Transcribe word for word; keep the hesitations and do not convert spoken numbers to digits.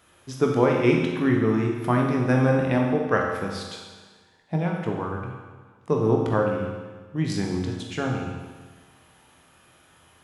The boy ate greedily, finding them an ample breakfast, and afterward the little party resumed its journey.